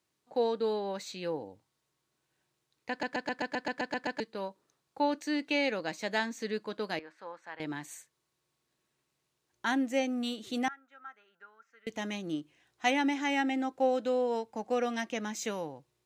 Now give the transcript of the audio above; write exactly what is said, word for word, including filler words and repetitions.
行動をしよう。たかかかかかかかかかくと交通経路が遮断することが予想されます。安全に避難所まで移動するために早め早めの行動を心がけましょう。